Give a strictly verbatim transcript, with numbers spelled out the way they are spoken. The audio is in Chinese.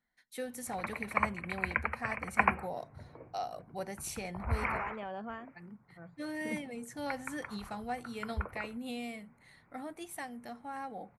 就至少我就可以放在里面，我也不怕等下如果呃我的钱会完了的话，对，没错，就是以防万一的那种概念。然后第三的话，我